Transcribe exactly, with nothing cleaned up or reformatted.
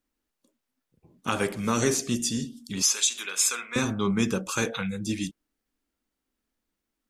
Avec Mare Spiti, il s'agit de la seule mer nommée d'après un individu.